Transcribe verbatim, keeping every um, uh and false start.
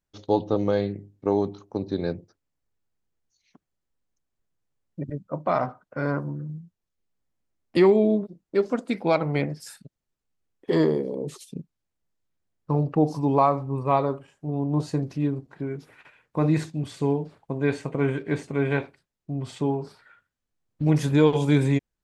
futebol também para outro continente? Opa, hum, eu, eu particularmente eh, estou um pouco do lado dos árabes, no, no sentido que quando isso começou, quando esse, traje- esse trajeto começou, muitos deles diziam